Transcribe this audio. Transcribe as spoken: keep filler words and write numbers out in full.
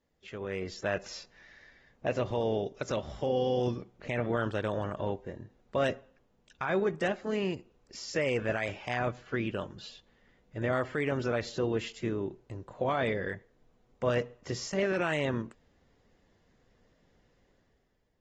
H O As, that's that's a whole that's a whole can of worms I don't want to open. But I would definitely say that I have freedoms, and there are freedoms that I still wish to inquire. But to say that I am